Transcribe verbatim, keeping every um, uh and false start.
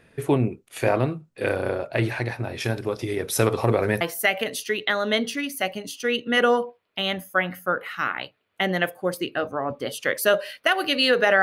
تليفون فعلا آه، اي حاجه احنا عايشينها دلوقتي هي بسبب الحرب العالميه. Second Street Elementary, Second Street Middle, and Frankfurt High, and then of course the overall district. So that will give you a better